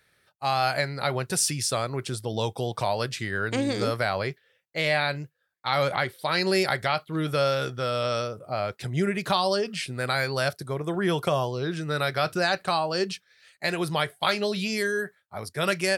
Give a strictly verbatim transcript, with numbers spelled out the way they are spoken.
Uh, and I went to C S U N, which is the local college here in mm-hmm. the Valley. And I, I finally, I got through the, the uh, community college, and then I left to go to the real college. And then I got to that college, and it was my final year. I was going to get